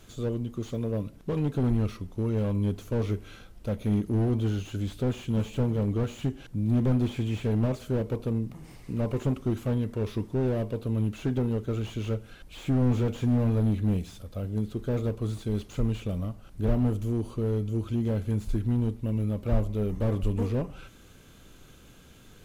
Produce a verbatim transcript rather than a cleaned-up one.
zawodnik uszanowany, bo on nikogo nie oszukuje, on nie tworzy takiej ułudy rzeczywistości, no ściągam gości, nie będę się dzisiaj martwił, a potem na początku ich fajnie pooszukuję, a potem oni przyjdą i okaże się, że siłą rzeczy nie mam dla nich miejsca, tak, więc tu każda pozycja jest przemyślana. Gramy w dwóch, dwóch ligach, więc tych minut mamy naprawdę bardzo dużo.